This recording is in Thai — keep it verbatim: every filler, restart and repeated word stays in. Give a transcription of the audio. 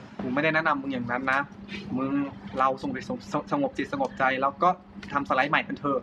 กูไม่ได้แนะนำมึงอย่างนั้นนะมึงเราสงบสงบจิตสงบใจแล้วก็ทำสไลด์ใหม่กันเถอะ